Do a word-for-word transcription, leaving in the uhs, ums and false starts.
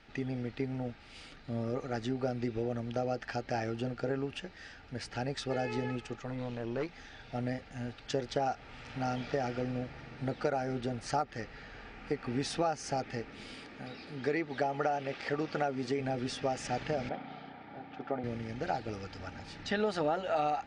તેની મિટિંગનું રાજીવ ગાંધી ભવન અમદાવાદ ખાતે આયોજન કરેલું છે અને સ્થાનિક સ્વરાજ્યની ચૂંટણીઓને લઈ અને ચર્ચાના અંતે આગળનું નક્કર આયોજન સાથે એક વિશ્વાસ સાથે ગરીબ ગામડા અને ખેડૂતના વિજયના વિશ્વાસ સાથે અમે ચૂંટણીઓની અંદર આગળ વધવાના છે. છેલ્લો સવાલ,